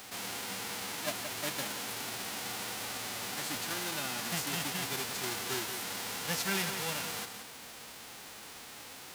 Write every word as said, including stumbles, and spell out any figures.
Yeah, right there. Actually, turn the knob and see if you can get it to improve. That's really important.